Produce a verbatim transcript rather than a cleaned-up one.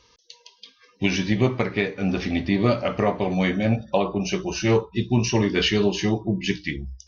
Positiva perquè, en definitiva, apropa el moviment a la consecució i consolidació del seu objectiu.